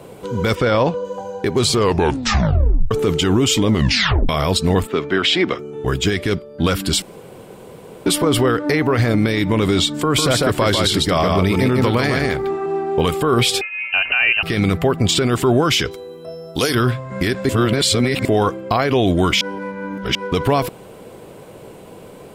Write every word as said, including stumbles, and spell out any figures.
Bethel. It was uh, about north of Jerusalem and miles north of Beersheba, where Jacob left his. This was where Abraham made one of his first, first sacrifices, sacrifices to God, God when he when entered, entered the, the land. land. Well, at first, it became an important center for worship. Later, it became for idol worship. The prophet